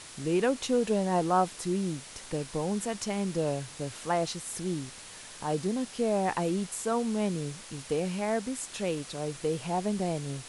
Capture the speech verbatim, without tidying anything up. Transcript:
Little children I love to eat, their bones are tender, their flesh is sweet. I do not care, I eat so many, if their hair be straight or if they haven't any.